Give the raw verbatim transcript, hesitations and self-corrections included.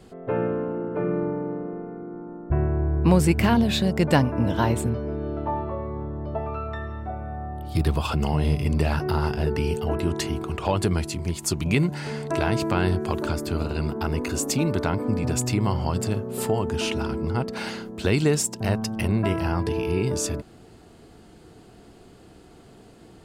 Musikalische Gedankenreisen. Jede Woche neu in der A R D-Audiothek. Und heute möchte ich mich zu Beginn gleich bei Podcasthörerin Anne-Christine bedanken, die das Thema heute vorgeschlagen hat. Playlist at n d r punkt d e ist ja